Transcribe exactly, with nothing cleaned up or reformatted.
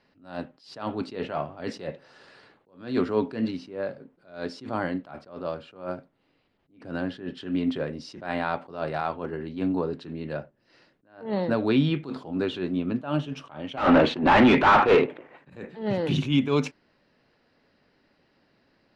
那相互介绍，而且我们有时候跟这些呃西方人打交道，说你可能是殖民者，你西班牙、葡萄牙或者是英国的殖民者，那那唯一不同的是，你们当时船上呢是男女搭配，比例都